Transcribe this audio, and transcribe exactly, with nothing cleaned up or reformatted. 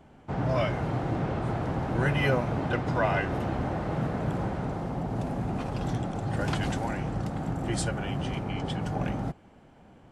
Live. Radio deprived. Try two twenty. P seven A G E two twenty.